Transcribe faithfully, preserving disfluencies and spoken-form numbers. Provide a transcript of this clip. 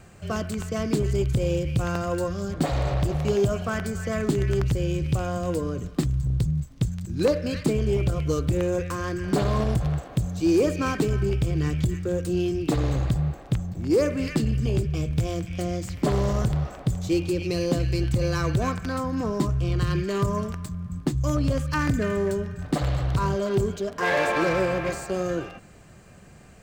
For this your music, say forward. If you love for this your rhythm, say forward. Let me tell you about the girl I know. She is my baby and I keep her indoor. Every evening at half past four, she give me love until I want no more. And I know, oh yes I know, hallelujah, I just love her so.